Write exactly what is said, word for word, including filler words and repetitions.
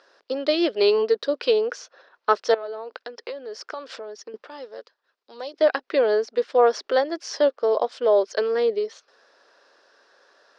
In the evening, the two kings, after a long and earnest conference in private, made their appearance before a splendid circle of lords and ladies.